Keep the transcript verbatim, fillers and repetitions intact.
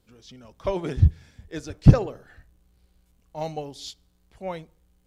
You know, COVID is a killer. Almost zero point